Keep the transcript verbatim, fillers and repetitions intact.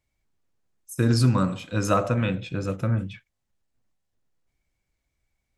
Seres humanos, exatamente, exatamente.